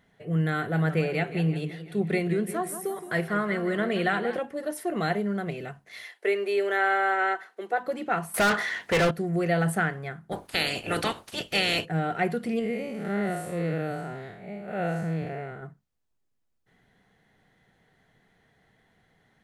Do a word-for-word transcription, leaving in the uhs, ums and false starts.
un la materia, quindi tu prendi un sasso, hai fame, vuoi una mela, lo tra puoi trasformare in una mela. Prendi una un pacco di pasta, però tu vuoi la lasagna. Ok, lo tocchi e eh, hai tutti gli